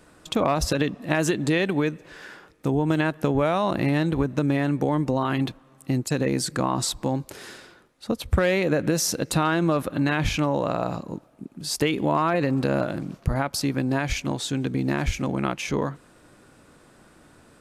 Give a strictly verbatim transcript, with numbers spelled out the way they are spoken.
to us as it did with the woman at the well and with the man born blind in today's gospel. So let's pray that this time of national, uh, statewide, and uh, perhaps even national, soon to be national, we're not sure,